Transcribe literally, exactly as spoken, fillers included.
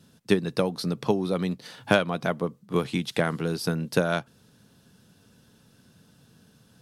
doing the dogs and the pools. I mean, her and my dad were, were huge gamblers, and uh,